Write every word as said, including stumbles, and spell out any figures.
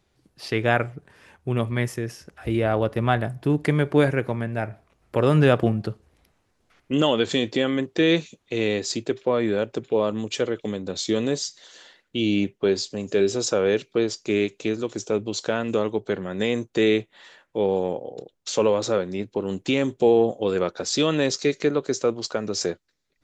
llegar unos meses ahí a Guatemala. ¿Tú qué me puedes recomendar? ¿Por dónde apunto? No, definitivamente eh, sí te puedo ayudar, te puedo dar muchas recomendaciones y pues me interesa saber pues qué, qué es lo que estás buscando, algo permanente o solo vas a venir por un tiempo o de vacaciones, ¿qué, qué es lo que estás buscando hacer?